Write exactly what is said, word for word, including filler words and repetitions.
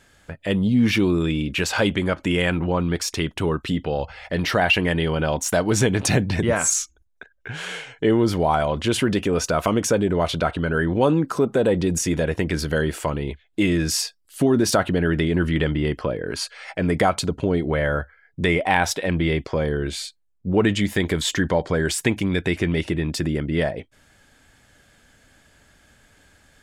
and usually just hyping up the And One mixtape tour people and trashing anyone else that was in attendance. Yeah. It was wild, just ridiculous stuff. I'm excited to watch the documentary. One clip that I did see that I think is very funny is for this documentary, they interviewed N B A players, and they got to the point where they asked N B A players, what did you think of streetball players thinking that they can make it into the N B A?